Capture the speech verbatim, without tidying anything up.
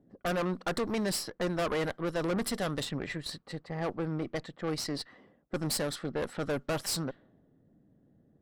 and um, I don't mean this in that way, with a limited ambition, which was to, to help women make better choices for themselves, for their, for their births and